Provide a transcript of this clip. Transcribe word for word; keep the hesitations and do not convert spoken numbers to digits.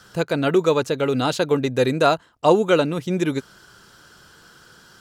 ಸಮರ್ಥಕ ನಡುಗವಚಗಳು ನಾಶಗೊಂಡಿದ್ದರಿಂದ ಅವುಗಳನ್ನು ಹಿಂದಿರುಗಿ